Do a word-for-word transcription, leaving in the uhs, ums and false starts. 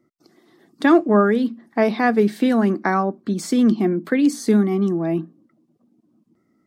Don't worry, I have a feeling I'll be seeing him pretty soon anyway.